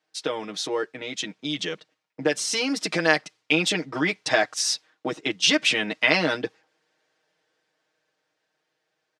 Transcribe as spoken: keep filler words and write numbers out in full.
stone of sort in ancient Egypt that seems to connect ancient Greek texts with Egyptian and